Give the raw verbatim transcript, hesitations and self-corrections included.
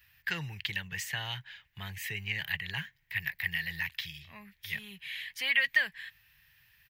Kemungkinan besar mangsanya adalah kanak-kanak lelaki. Okey. Ya. Jadi doktor,